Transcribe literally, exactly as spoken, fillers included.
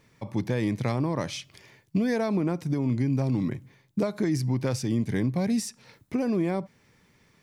a putea intra în oraș. Nu era mânat de un gând anume. Dacă izbutea să intre în Paris, plănuia